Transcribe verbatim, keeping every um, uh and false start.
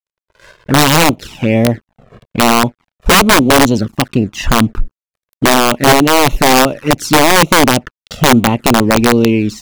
I mean, I don't care, you know, whoever wins is a fucking chump, you know, and in the N F L, it's the only thing that came back in a regular